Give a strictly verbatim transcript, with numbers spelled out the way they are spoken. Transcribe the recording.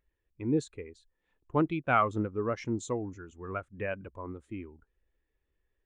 In this case, twenty thousand of the Russian soldiers were left dead upon the field.